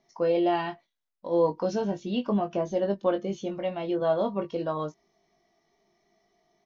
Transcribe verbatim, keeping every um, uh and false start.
escuela o cosas así, como que hacer deporte siempre me ha ayudado porque los